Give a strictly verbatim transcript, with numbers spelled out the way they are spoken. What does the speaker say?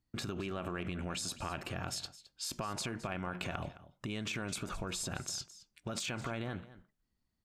To the We Love Arabian Horses podcast, sponsored by Markel, the insurance with horse sense. Let's jump right in.